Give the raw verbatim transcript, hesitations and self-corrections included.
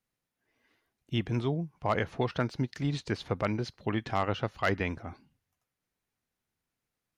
Ebenso war er Vorstandsmitglied des Verbandes proletarischer Freidenker.